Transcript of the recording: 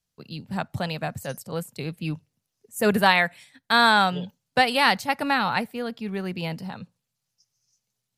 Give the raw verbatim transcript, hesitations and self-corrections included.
you have plenty of episodes to listen to if you so desire. Um, yeah. But yeah, check him out. I feel like you'd really be into him.